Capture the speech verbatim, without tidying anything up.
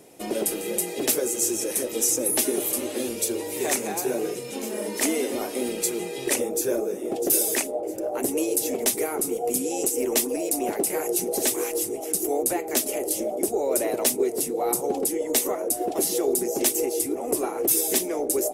Your presence is a heaven sent gift, you angel, angelic. Yeah, my angel, angelic. I need you, you got me, be easy, don't leave me, I got you, just watch me. Fall back, I catch you, you all that, I'm with you, I hold you, you cry. My shoulders, your tissue, don't lie, you know what's